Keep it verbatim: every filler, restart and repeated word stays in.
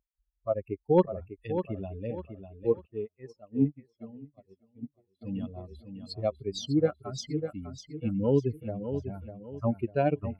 para que corra el Gilalel, porque esa unción señalada se apresura hacia ti y no defraudará, aunque tarde,